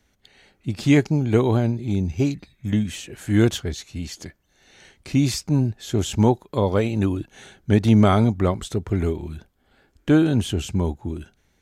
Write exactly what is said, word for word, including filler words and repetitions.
I kirken lå han i en helt lys fyrretræskiste. Kisten så smuk og ren ud med de mange blomster på låget. Døden så smuk ud.